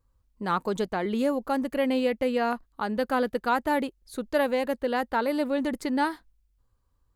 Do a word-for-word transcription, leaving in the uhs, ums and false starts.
நான் கொஞ்சம் தள்ளியே உக்காந்துக்கறேனே ஏட்டய்யா... அந்த காலத்து காத்தாடி, சுத்தற வேகத்துல தலைல விழுந்துடுச்சுன்னா...